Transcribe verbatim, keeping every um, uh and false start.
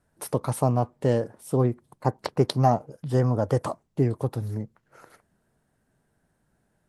つと重なって、すごい画期的なゲームが出たっていうことに